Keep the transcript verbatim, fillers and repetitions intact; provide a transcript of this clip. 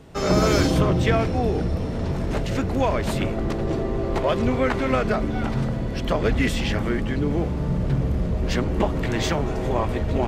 Euh, Santiago, tu fais quoi ici? Pas de nouvelles de la dame. Je t'aurais dit si j'avais eu du nouveau. J'aime pas que les gens me voient avec moi.